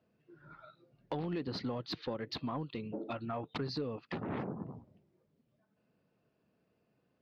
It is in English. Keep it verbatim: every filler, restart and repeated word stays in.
Only the slots for its mounting are now preserved.